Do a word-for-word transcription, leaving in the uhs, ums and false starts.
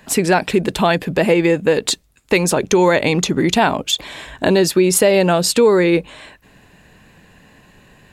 It's exactly the type of behaviour that things like DORA aim to root out. And as we say in our story,